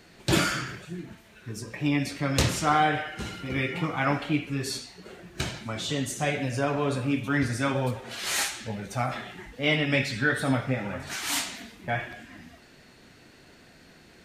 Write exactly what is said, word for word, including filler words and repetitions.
His hands come inside. Maybe I don't keep this, my shins tight in his elbows, and he brings his elbow over the top, and it makes grips on my pant legs. Okay.